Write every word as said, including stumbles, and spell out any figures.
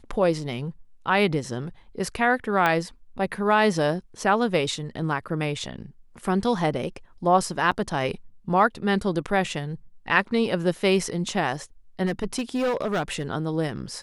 poisoning, iodism, is characterized by coryza, salivation, and lacrimation, frontal headache, loss of appetite, marked mental depression, acne of the face and chest, and a petechial eruption on the limbs.